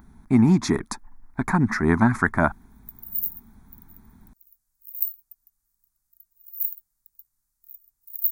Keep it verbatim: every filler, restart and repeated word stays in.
in Egypt, a country of Africa.